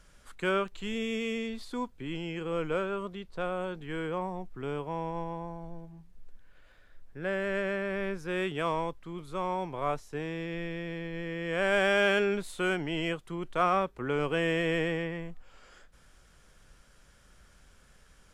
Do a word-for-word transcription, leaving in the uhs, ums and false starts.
Cœur qui soupire leur dit adieu en pleurant, les ayant toutes embrassées, elles se mirent toutes à pleurer.